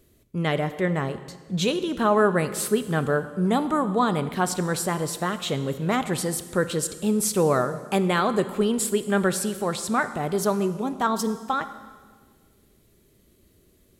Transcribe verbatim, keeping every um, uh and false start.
Night after night, J D Power ranks Sleep Number number one in customer satisfaction with mattresses purchased in-store. And now the Queen Sleep Number C four Smart Bed is only one thousand five hundred dollars.